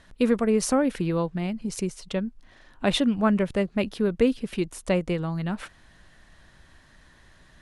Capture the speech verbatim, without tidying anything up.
"Everybody is sorry for you, old man," he says to Jim. "I shouldn't wonder if they'd make you a beak if you'd stayed there long enough."